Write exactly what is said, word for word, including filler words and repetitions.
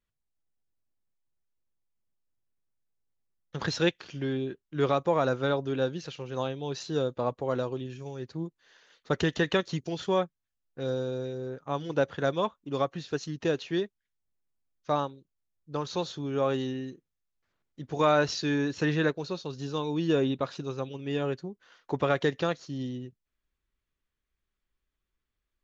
Après, c'est vrai que le, le rapport à la valeur de la vie, ça change énormément aussi euh, par rapport à la religion et tout. Enfin, quel- quelqu'un qui conçoit euh, un monde après la mort, il aura plus facilité à tuer. Enfin, dans le sens où genre, il, il pourra se s'alléger la conscience en se disant oui, euh, il est parti dans un monde meilleur et tout, comparé à quelqu'un qui...